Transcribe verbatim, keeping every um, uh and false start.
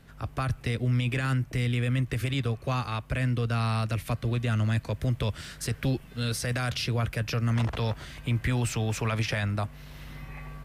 a parte un migrante lievemente ferito, qua apprendo da, dal Fatto Quotidiano, ma ecco appunto se tu eh, sai darci qualche aggiornamento in più su, sulla vicenda.